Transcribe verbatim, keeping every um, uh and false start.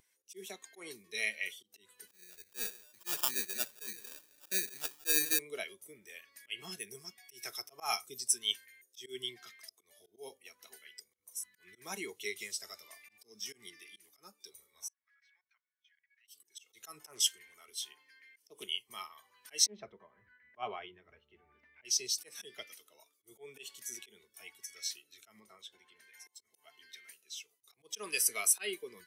きゅうひゃくコインで、えー、引いていくことになると、まあ、全然なっちゃうんで、せんごひゃくコイン分ぐらい浮くんで、まあ、今まで沼っていた方は確実にじゅうにん獲得の方をやった方がいいと思います。沼りを経験した方は本当じゅうにんでいいのかなって思います。引くでしょ。時間短縮にもなるし、特にまあ配信者とかはね、わーわー言いながら弾けるんで、配信してない方とかは無言で弾き続けるの退屈だし、時間も短縮できるんで、そっちの方がいいんじゃないでしょうか。もちろんですが、最後の